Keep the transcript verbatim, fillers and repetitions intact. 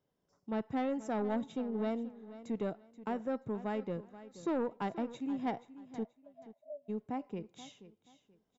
My parents are watching went to the other provider, so I actually had to new package.